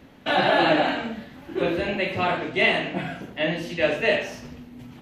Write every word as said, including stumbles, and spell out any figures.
But then they caught up again, and she does this.